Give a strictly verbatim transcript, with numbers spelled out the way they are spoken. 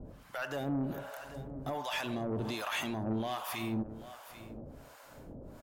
بعد أن أوضح الماوردي رحمه الله في